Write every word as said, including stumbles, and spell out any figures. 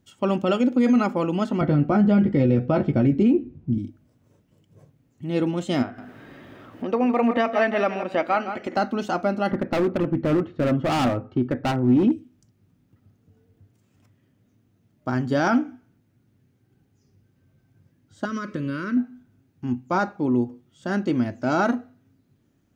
volume balok itu bagaimana? Volume sama dengan panjang dikali lebar dikali tinggi. Ini rumusnya. Untuk mempermudah kalian dalam mengerjakan, kita tulis apa yang telah diketahui terlebih dahulu di dalam soal. Diketahui panjang sama dengan empat puluh sentimeter